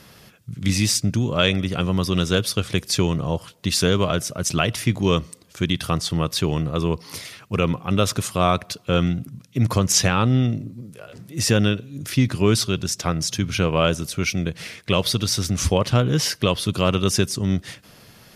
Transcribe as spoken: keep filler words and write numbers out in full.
Wie siehst denn du eigentlich einfach mal so eine Selbstreflexion, auch dich selber als, als Leitfigur für die Transformation? Also, oder anders gefragt, ähm, im Konzern ist ja eine viel größere Distanz typischerweise zwischen, glaubst du, dass das ein Vorteil ist? Glaubst du gerade, dass jetzt um